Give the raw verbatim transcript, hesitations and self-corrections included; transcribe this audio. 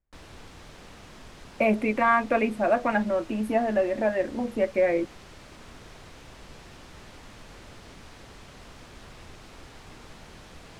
Estoy tan actualizada con las noticias de la guerra de Rusia que hay.